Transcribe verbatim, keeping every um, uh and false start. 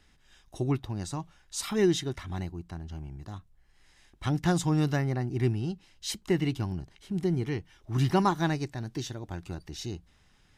곡을 통해서 사회의식을 담아내고 있다는 점입니다. 방탄소년단이라는 이름이 십 대들이 겪는 힘든 일을 우리가 막아내겠다는 뜻이라고 밝혀왔듯이